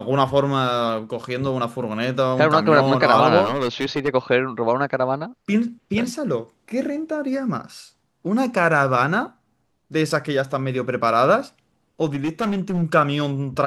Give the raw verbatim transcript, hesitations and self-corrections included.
alguna forma cogiendo una furgoneta, un claro, una, camión, una caravana, algo. ¿no? Lo suyo sería coger, robar una caravana. Pi piénsalo, ¿qué rentaría más? ¿Una caravana de esas que ya están medio preparadas? ¿O directamente un camión